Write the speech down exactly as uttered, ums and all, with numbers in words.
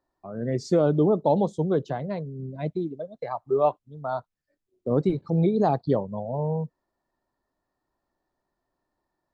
Ở ngày xưa đúng là có một số người trái ngành i tê thì vẫn có thể học được, nhưng mà tớ thì không nghĩ là kiểu nó